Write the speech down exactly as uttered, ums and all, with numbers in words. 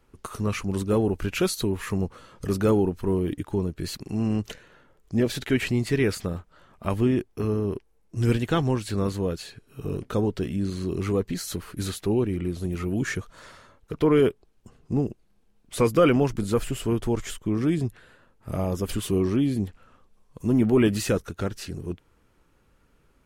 к нашему разговору, предшествовавшему разговору про иконопись, мне все-таки очень интересно, а вы э, наверняка можете назвать э, кого-то из живописцев, из истории или из ныне живущих, которые, ну, создали, может быть, за всю свою творческую жизнь, а за всю свою жизнь, ну, не более десятка картин. Вот